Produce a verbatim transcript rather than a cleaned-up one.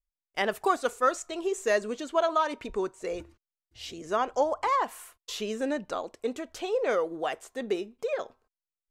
And of course, the first thing he says, which is what a lot of people would say, she's on O F. She's an adult entertainer. What's the big deal?